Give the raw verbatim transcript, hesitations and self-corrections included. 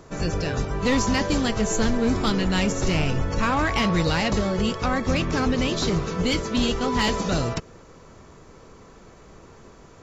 system. There's nothing like a sunroof on a nice day. Power and reliability are a great combination. This vehicle has both.